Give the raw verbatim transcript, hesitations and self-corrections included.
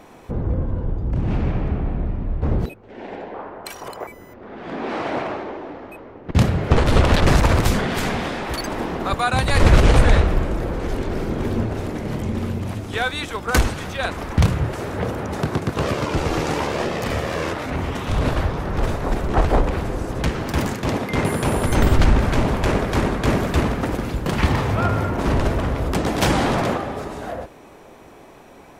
Оборонять эту цель! Я вижу вражеский джет!